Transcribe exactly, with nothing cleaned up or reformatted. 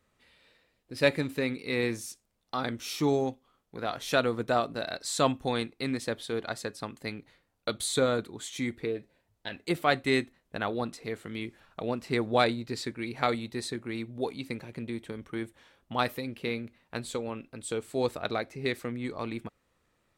The second thing is, I'm sure, without a shadow of a doubt, that at some point in this episode I said something absurd or stupid, and if I did, then I want to hear from you. I want to hear why you disagree, how you disagree, what you think I can do to improve my thinking, and so on and so forth. I'd like to hear from you. I'll leave my